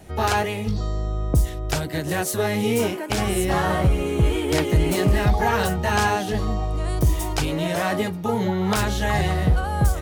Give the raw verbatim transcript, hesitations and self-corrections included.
парень, только для своих. Это не для продажи и не ради бумажек.